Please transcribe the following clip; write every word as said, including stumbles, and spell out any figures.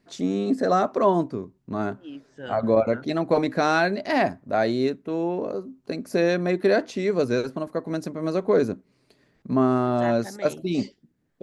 tim, sei lá, pronto, né? Isso. Agora, Aham. quem não come carne, é, daí tu tem que ser meio criativo, às vezes, pra não ficar comendo sempre a mesma coisa. Mas, assim, Exatamente.